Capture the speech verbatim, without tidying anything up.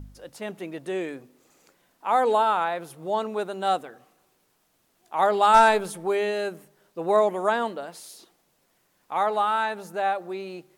attempting to do. Our lives one with another, our lives with the world around us, our lives that we